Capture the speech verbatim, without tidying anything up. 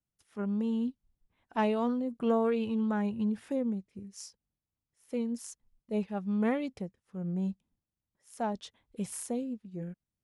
For me, I only glory in my infirmities, since they have merited for me such a Saviour.